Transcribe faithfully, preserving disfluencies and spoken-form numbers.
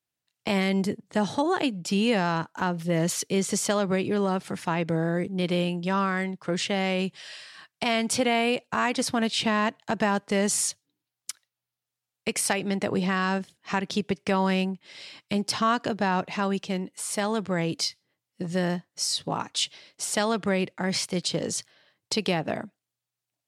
And the whole idea of this is to celebrate your love for fiber, knitting, yarn, crochet. And today, I just want to chat about this excitement that we have, how to keep it going, and talk about how we can celebrate the swatch, celebrate our stitches together.